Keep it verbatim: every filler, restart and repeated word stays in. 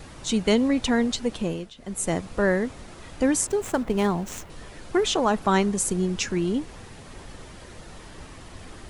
She then returned to the cage and said, "Bird, there is still something else. Where shall I find the singing tree?"